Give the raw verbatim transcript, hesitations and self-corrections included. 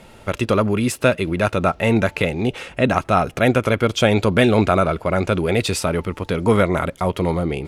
Partito laburista e guidata da Enda Kenny, è data al trentatré per cento, ben lontana dal quarantadue per cento necessario per poter governare autonomamente.